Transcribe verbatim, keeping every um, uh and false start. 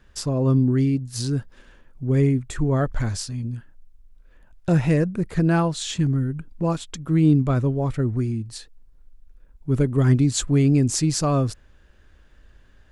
Solemn reeds waved to our passing. Ahead the canal shimmered, blotched green by the water weeds. With a grindy swing and seesaw of